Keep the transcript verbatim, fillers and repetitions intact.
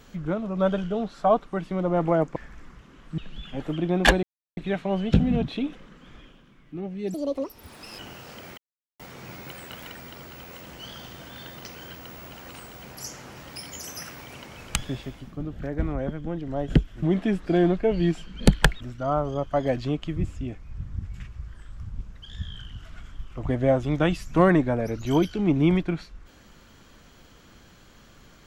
Brigando, do nada ele deu um salto por cima da minha boia. Aí eu tô brigando com ele aqui já faz uns vinte minutinhos. Não vi ele direito, não. Peixe aqui quando pega no Eva é bom demais. Muito estranho, nunca vi isso. Eles dão umas apagadinhas que vicia. Tô com o EVAzinho da Storm, galera, de oito milímetros.